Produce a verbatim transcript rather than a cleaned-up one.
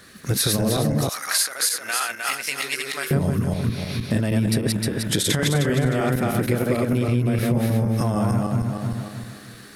This is a lot of anything to do with my phone. No, no, no. And I need to, to just turn my ringer off and forget about needing my phone on.